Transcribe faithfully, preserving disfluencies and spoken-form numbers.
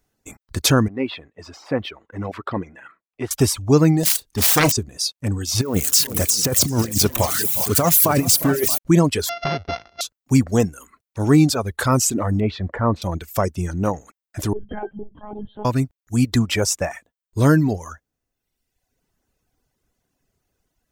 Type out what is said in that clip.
Determination is essential in overcoming them. It's this willingness, decisiveness, and resilience that sets Marines apart. With our fighting spirit, we don't just fight battles, we win them. Marines are the constant our nation counts on to fight the unknown. And through adaptable problem solving, we do just that. Learn more